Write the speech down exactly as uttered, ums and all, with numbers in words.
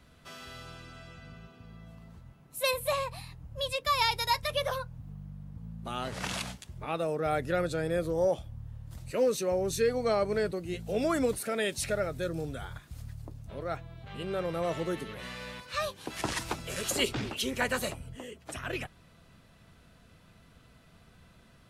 先生、短い間だったけど。バカ、まだ俺は諦めちゃいねえぞ。教師は教え子が危ねえ時、思いもつかねえ力が出るもんだ。ほら、みんなの名はほどいてくれ。はい。永吉、金塊出せ。誰が